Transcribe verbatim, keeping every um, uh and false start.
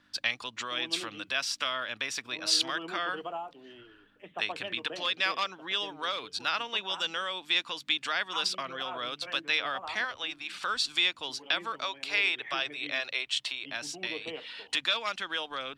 ankle droids from the Death Star, and basically a smart car. They can be deployed now on real roads. Not only will the Neuro vehicles be driverless on real roads, but they are apparently the first vehicles ever okayed by the N H T S A to go onto real roads.